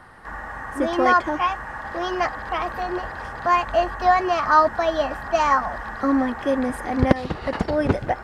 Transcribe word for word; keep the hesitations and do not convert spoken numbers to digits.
Is it we're, not we're not pressing it, but it's doing it all by itself. Oh my goodness, I know. A toy that